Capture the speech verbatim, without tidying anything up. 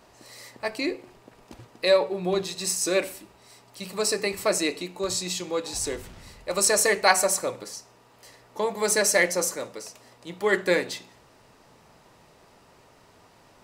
Aqui é o mode de surf. O que, que você tem que fazer? Aqui consiste o mode de surf. É você acertar essas rampas. Como que você acerta essas rampas? Importante.